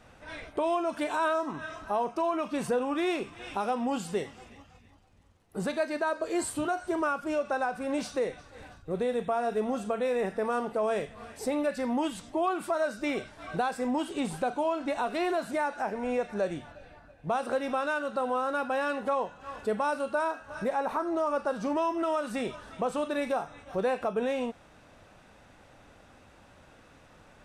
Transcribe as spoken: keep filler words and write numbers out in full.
ټولو کې عام او ټولو کې ضروری هغه مز دی ځکه چې دا په اس صورت کې معافي او تلافي نشته نو دې لپاره د مز ډېر اهتمام کوئ څنګه چې مز کول فرض دی داسې مز از د کول دی هغې نه زیات اهمیت لري بعض غریبانانو ته معنا بیان کو چې بعضو ته د الحمد هغه ترجمه هم نه ورځي بس ودرېږه خدای قبلې